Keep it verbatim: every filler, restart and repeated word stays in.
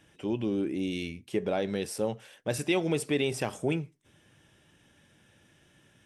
tudo e quebrar a imersão. Mas você tem alguma experiência ruim?